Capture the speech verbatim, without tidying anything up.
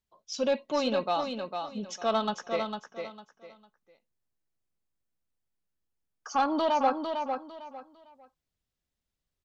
それっぽいのが見つからなくて、カンドラバッグ。